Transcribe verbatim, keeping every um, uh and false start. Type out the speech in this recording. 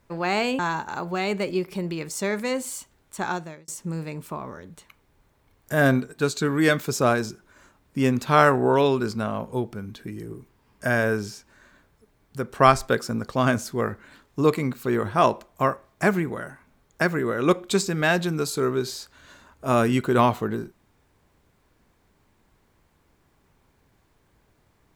a way, uh, a way that you can be of service to others moving forward. And just to reemphasize, the entire world is now open to you as the prospects and the clients who are looking for your help are everywhere, everywhere. Look, just imagine the service uh, you could offer to